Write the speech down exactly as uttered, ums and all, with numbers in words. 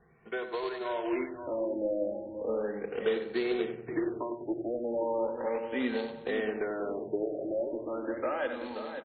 Been voting all week on uh, uh, they being the on season, and uh, they're going to decide.